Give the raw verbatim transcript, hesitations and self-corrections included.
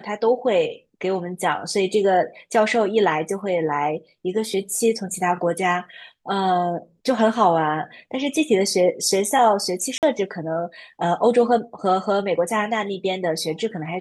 他都会给我们讲，所以这个教授一来就会来一个学期，从其他国家，呃，就很好玩。但是具体的学学校学期设置可能，呃，欧洲和和和美国、加拿大那边的学制可能还